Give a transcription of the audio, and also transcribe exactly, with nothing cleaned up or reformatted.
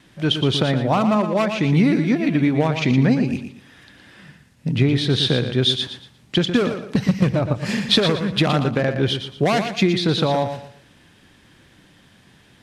just was saying, why am I washing you? You need to be washing me. And Jesus said, just, just do it. you know? So John the Baptist washed Jesus off.